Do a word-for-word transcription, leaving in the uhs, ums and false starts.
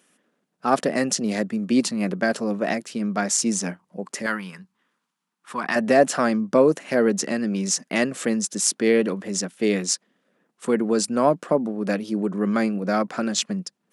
after Antony had been beaten at the Battle of Actium by Caesar, Octavian. For at that time both Herod's enemies and friends despaired of his affairs, for it was not probable that he would remain without punishment.